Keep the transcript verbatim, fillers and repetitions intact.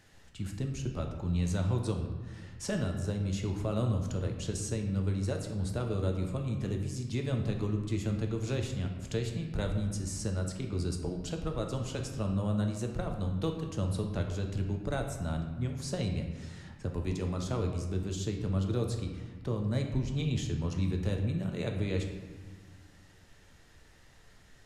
Ci w tym przypadku nie zachodzą. Senat zajmie się uchwaloną wczoraj przez Sejm nowelizacją ustawy o radiofonii i telewizji dziewiątego lub dziesiątego września. Wcześniej prawnicy z senackiego zespołu przeprowadzą wszechstronną analizę prawną dotyczącą także trybu prac nad nią w Sejmie, zapowiedział marszałek Izby Wyższej Tomasz Grodzki. To najpóźniejszy możliwy termin, ale jak wyjaśnił